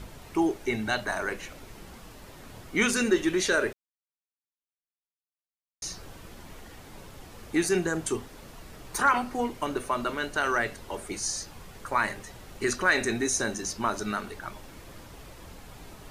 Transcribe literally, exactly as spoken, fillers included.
to in that direction. Using the judiciary, using them to trample on the fundamental right of his client. His client in this sense is Mazi Nnamdi Kanu.